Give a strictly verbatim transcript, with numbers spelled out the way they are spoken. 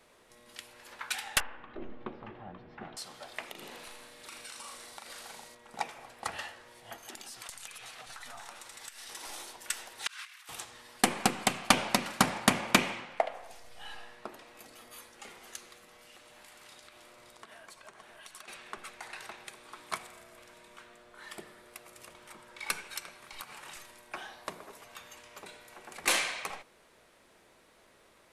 Sometimes it's not so bad.